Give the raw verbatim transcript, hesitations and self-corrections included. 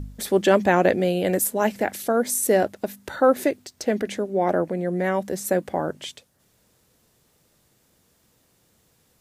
will jump out at me, and it's like that first sip of perfect temperature water when your mouth is so parched.